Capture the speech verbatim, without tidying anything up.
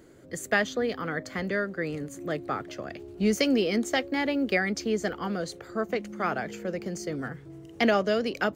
especially on our tender greens like bok choy. Using the insect netting guarantees an almost perfect product for the consumer. And although the up